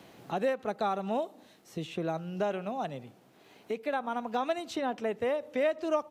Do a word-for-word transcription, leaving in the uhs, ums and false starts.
అదే ప్రకారము శిష్యులందరూ అనేది. ఇక్కడ మనం గమనించినట్లయితే పేతురు